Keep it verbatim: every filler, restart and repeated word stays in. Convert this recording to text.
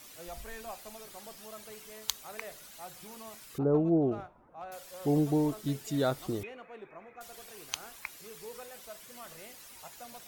April ಹತ್ತೊಂಬತ್ತು ತೊಂಬತ್ಮೂರು ಅಂತ ಐತೆ. ಆಮೇಲೆ ಆ ಜೂನ್ ಏನಪ್ಪ ಇಲ್ಲಿ ಪ್ರಮುಖ ಅಂತ ಕೊಟ್ಟರೆ ನೀವು ಗೂಗಲ್ನಾಗ ಸರ್ಚ್ ಮಾಡ್ರಿ ಹತ್ತೊಂಬತ್ತು